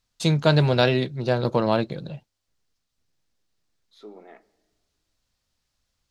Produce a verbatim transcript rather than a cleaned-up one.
瞬間でもなれるみたいなところもあるけどね。そうね。